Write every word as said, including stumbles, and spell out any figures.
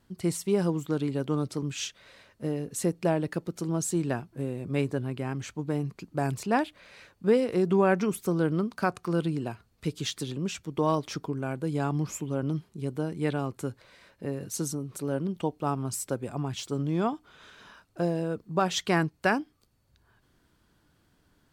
tesviye havuzlarıyla donatılmış e, setlerle kapatılmasıyla e, meydana gelmiş bu bent, bentler ve e, duvarcı ustalarının katkılarıyla pekiştirilmiş bu doğal çukurlarda yağmur sularının ya da yeraltı e, sızıntılarının toplanması tabii amaçlanıyor. E, başkentten